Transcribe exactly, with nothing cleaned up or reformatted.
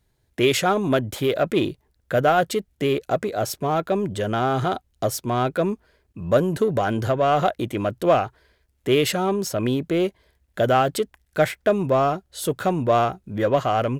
तेषां मध्ये अपि कदाचित् ते अपि अस्माकं जनाः अस्माकं बन्धुबान्धवाः इति मत्वा तेषां समीपे कदाचित् कष्टं वा सुखं वा व्यवहारं